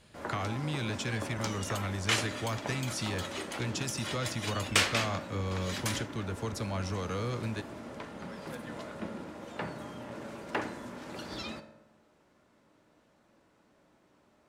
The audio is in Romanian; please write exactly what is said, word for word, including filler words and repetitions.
Calmi le cere firmelor să analizeze cu atenție în ce situații vor aplica uh, conceptul de forță majoră în de